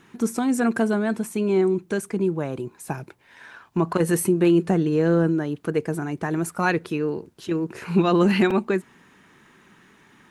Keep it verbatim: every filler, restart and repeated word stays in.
Dos sonhos era um casamento assim, é um Tuscany wedding, sabe? Uma coisa assim bem italiana e poder casar na Itália, mas claro que o, que o, que o valor é uma coisa.